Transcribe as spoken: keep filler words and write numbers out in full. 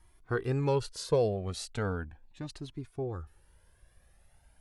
Her inmost soul was stirred, just as before.